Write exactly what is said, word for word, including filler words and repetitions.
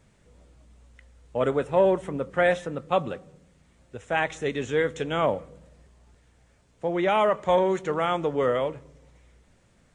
or to withhold from the press and the public the facts they deserve to know. For we are opposed around the world